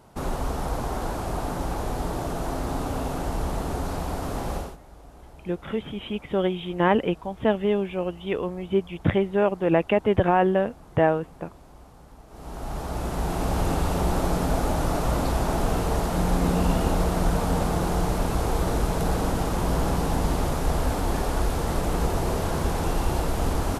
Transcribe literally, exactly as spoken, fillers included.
Le crucifix original est conservé aujourd'hui au musée du Trésor de la cathédrale d'Aoste.